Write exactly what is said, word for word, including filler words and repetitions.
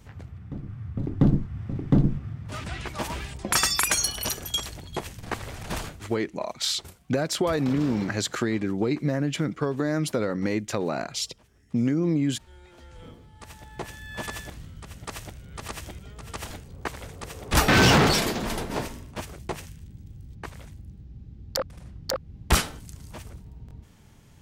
Weight loss. That's why Noom has created weight management programs that are made to last. Noom uses